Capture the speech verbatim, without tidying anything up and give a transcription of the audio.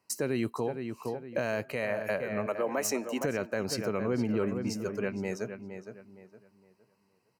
Stereoco, eh, che eh, non avevo mai sentito, in realtà è un sito da nove milioni di visitatori al mese.